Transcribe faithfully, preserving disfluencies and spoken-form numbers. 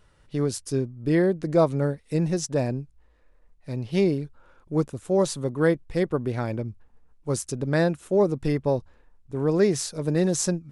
He was to beard the governor in his den, and he, with the force of a great paper behind him, was to demand for the people the release of an innocent